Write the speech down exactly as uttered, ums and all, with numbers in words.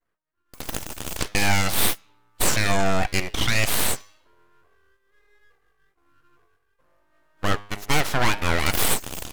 is to increase, well, it's not for right now, it's